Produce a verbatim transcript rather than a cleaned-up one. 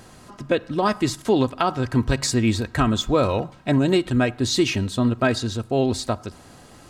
But life is full of other complexities that come as well, and we need to make decisions on the basis of all the stuff that